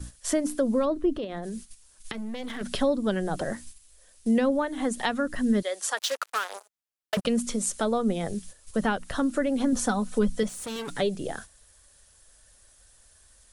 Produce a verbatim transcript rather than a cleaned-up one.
Since the world began, and men have killed one another, no one has ever committed such a crime against his fellow man without comforting himself with this same idea.